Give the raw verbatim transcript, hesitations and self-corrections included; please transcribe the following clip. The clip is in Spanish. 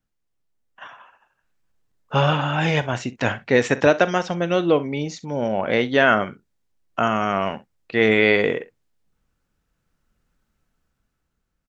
Ay, Amasita, que se trata más o menos lo mismo. Ella, ah, que